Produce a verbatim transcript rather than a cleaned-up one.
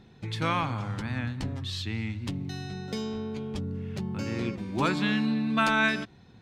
torrent sea, but it wasn't my